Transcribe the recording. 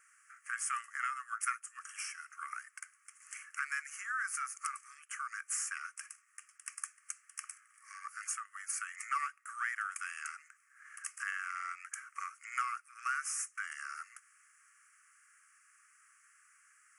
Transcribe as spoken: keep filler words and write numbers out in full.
Okay, so in other words, that's what he should write. And then here is a, an alternate set. Uh, and so we say not greater than and uh, not less than.